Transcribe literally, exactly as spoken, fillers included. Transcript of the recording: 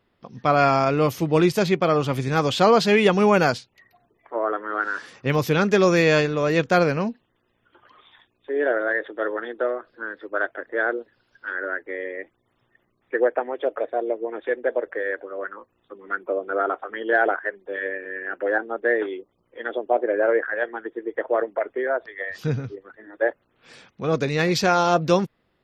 para los futbolistas y para los aficionados. Salva Sevilla, muy buenas. Hola, muy buenas. Emocionante lo de, lo de ayer tarde, ¿no? Sí, la verdad que es súper bonito, súper especial. La verdad que, que cuesta mucho expresar lo que uno siente porque, pues bueno, son momentos donde va la familia, la gente apoyándote y, y no son fáciles. Ya lo dije ayer, es más difícil que jugar un partido, así que imagínate. Bueno, teníais a Abdón